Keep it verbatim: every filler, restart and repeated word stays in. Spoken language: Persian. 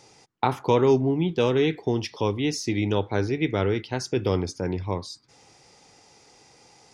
افکار عمومی دارای کنجکاوی سیری ناپذیری برای کسب دانستنیهاست.